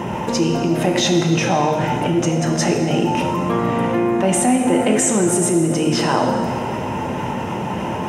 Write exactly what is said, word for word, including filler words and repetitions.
infection control and dental technique. They say that excellence is in the detail.